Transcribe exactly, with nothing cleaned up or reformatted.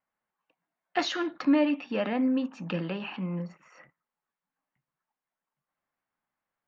Acu n tmerrit yerran mi yettgalla iḥennet.